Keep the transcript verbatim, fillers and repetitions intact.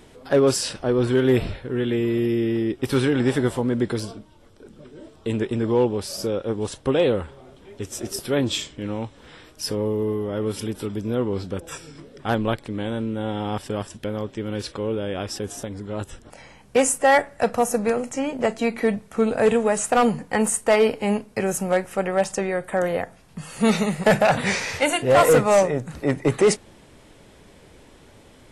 I was I was really really it was really difficult for me because in the in the goal was uh, was player. It's it's strange, you know. So I was a little bit nervous, but I'm lucky man. And uh, after after penalty when I scored, I, I said thanks God. Is there a possibility that you could pull a Roar Strand and stay in Rosenborg for the rest of your career? Is it yeah, possible? It, it, it is.